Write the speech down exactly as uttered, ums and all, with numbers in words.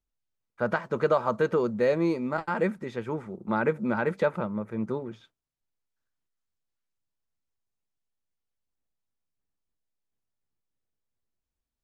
فتحته كده وحطيته قدامي، ما عرفتش اشوفه، ما عرفت ما عرفتش افهم، ما فهمتوش.